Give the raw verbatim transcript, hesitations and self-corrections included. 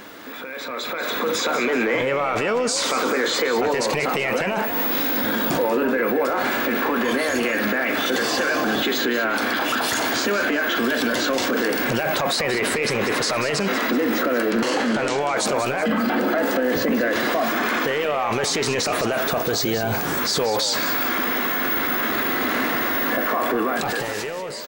First, I was supposed to put something in there. There you are, viewers. Like a bit of steel wool. I just connect the antenna. Or a little bit of water and put it in there and you get it bang. So the setup is just to uh, see what the actual resonant software there. The laptop seems to be freezing a bit for some reason. It's got a, and the wire's still on that. Hopefully this thing goes hot. There you are. I'm just using this off the laptop as the uh, source. Okay, viewers.